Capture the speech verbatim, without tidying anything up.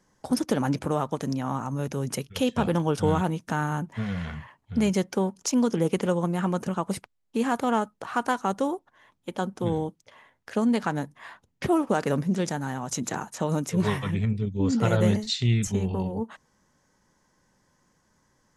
콘서트를 많이 보러 가거든요. 아무래도 이제 케이팝 그렇죠. 이런 걸 음, 좋아하니까. 음, 근데 음, 이제 또 친구들 얘기 들어보면 한번 들어가고 싶기 하더라 하다가도 일단 음. 또 그런 데 가면 표를 구하기 너무 힘들잖아요. 진짜 저는 정말. 요구하기 힘들고 사람에 네네. 치이고 치고